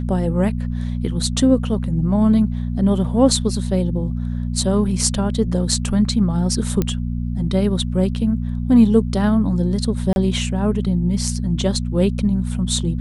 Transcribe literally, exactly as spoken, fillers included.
by a wreck. It was two o'clock in the morning and not a horse was available, so he started those twenty miles afoot, and day was breaking when he looked down on the little valley shrouded in mist and just wakening from sleep.